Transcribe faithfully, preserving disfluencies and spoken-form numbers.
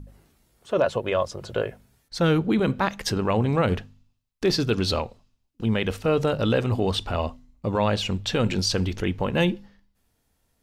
So that's what we asked them to do. So we went back to the rolling road. This is the result. We made a further eleven horsepower, a rise from two hundred seventy-three point eight